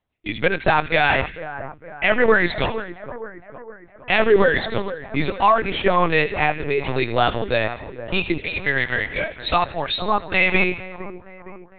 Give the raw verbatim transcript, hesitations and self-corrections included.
He's been a top guy everywhere he's gone. Everywhere he's gone. He's already shown it at the major league level that he can be very, very good. Sophomore slump, maybe.